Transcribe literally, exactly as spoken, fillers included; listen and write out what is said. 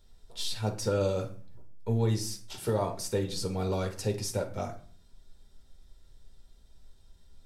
Just had to always, throughout stages of my life, take a step back.